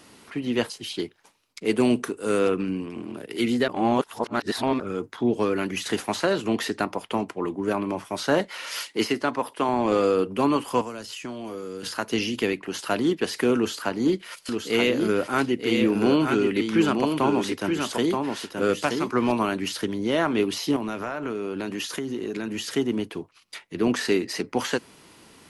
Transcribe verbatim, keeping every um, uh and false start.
plus diversifié. Et donc, euh, évidemment, pour l'industrie française, donc c'est important pour le gouvernement français, et c'est important euh, dans notre relation euh, stratégique avec l'Australie, parce que l'Australie, l'Australie est euh, un des pays est, au monde euh, les plus importants dans cette industrie, dans cette industrie. Euh, pas simplement dans l'industrie minière, mais aussi en aval, euh, l'industrie, l'industrie des métaux. Et donc, c'est, c'est pour cette